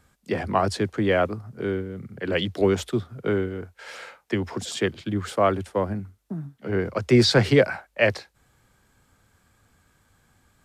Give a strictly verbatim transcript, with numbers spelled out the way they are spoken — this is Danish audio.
ja, meget tæt på hjertet, øh, eller i brystet. Øh, det er jo potentielt livsfarligt for hende. Mm. Øh, og det er så her, at